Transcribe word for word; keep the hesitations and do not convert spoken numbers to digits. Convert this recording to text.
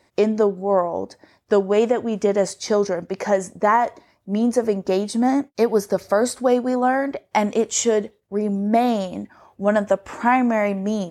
in the world the way that we did as children, because that means of engagement, it was the first way we learned, and it should remain one of the primary means